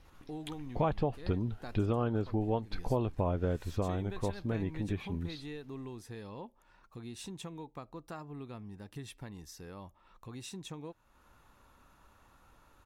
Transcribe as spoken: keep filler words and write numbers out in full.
Quite often, designers will want to qualify their design across many conditions. 홈페이지에 놀러 오세요. 거기 신청곡 받고 따블로 갑니다. 게시판이 있어요. 거기 신청곡